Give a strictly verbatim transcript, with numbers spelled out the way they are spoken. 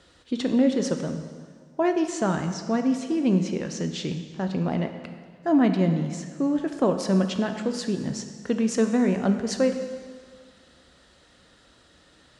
She took notice of them. "Why these sighs? Why these heavings here?" said she, patting my neck. "Oh, my dear niece, who would have thought so much natural sweetness could be so very unpersuadable?"